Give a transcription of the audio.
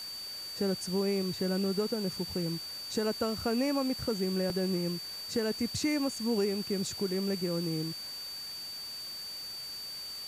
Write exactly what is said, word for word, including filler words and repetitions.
של הצבועים, של הנודות הנפוחים, של התרחנים המתחזים לידנים, של הטיפשים הסבורים כי הם שקולים לגאונים.